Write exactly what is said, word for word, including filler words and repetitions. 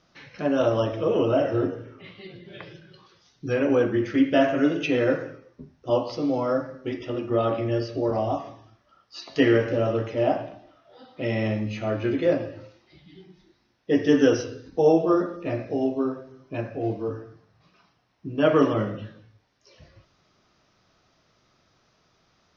kind of like, oh, that hurt. Then it would retreat back under the chair, pout some more, wait till the grogginess wore off, stare at that other cat, and charge it again. It did this over and over and over. Never learned.